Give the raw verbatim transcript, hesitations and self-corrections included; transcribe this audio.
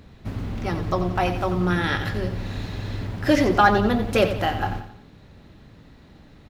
อย่างตรงไปตรงมาคือคือถึงตอนนี้มันเจ็บแต่แบบ